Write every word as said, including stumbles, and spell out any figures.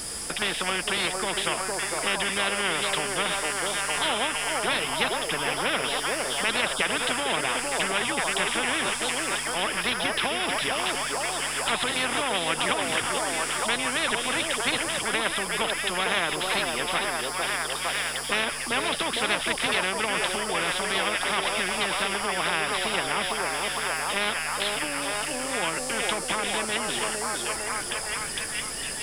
Vi som var ute och gick också. Är du nervös, Tobbe? Ja, jag är jättenervös. Men det ska du inte vara. Du har gjort det förut. Ja, digitalt, ja. Alltså i radio. Men nu är det på riktigt. Och det är så gott att vara här och se faktiskt. Eh, men jag måste också reflektera över de två åren som vi har haft nu sedan vi var här senast. Eh, två år utav pandemi.